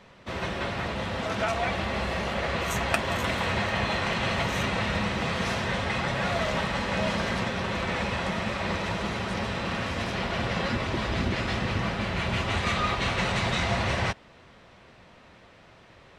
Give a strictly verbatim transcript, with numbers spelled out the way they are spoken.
That way.